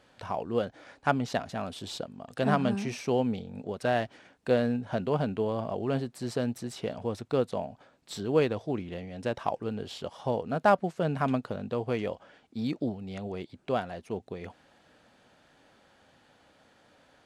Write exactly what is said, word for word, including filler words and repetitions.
讨论他们想象的是什么，跟他们去说明我在跟很多很多、呃、无论是资深之前或者是各种职位的护理人员在讨论的时候，那大部分他们可能都会有以五年为一段来做规划。